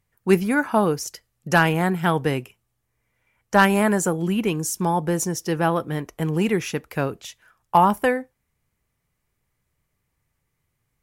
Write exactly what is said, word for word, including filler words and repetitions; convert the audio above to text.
with your host, Diane Helbig. Diane is a leading small business development and leadership coach, author,